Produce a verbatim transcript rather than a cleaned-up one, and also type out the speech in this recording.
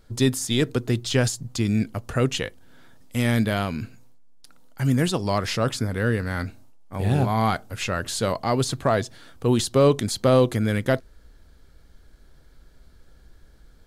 did see it, but they just didn't approach it. And, um, I mean, there's a lot of sharks in that area, man. A yeah. lot of sharks. So I was surprised. But we spoke and spoke, and then it got